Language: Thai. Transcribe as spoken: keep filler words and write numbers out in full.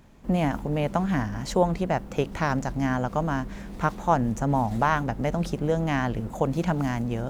เนี่ยคุณเมย์ต้องหาช่วงที่แบบเทคไทม์จากงานแล้วก็มาพักผ่อนสมองบ้างแบบไม่ต้องคิดเรื่องงานหรือคนที่ทำงานเยอะ